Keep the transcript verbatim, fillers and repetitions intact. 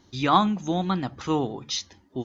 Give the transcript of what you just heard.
Young woman approached,